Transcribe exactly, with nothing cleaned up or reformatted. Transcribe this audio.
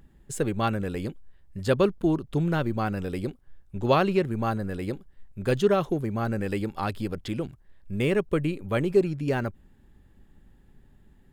சர்வதேச விமான நிலையம், ஜபல்பூர் தும்னா விமான நிலையம், குவாலியர் விமான நிலையம், கஜுராஹோ விமான நிலையம் ஆகியவற்றிலும் நேரப்படி வணிக ரீதியான